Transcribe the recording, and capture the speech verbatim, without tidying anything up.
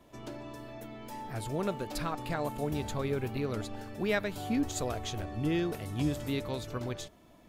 As one of the top California Toyota dealers, we have a huge selection of new and used vehicles from which